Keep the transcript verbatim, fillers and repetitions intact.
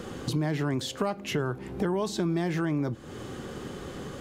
Measuring structure, they're also measuring the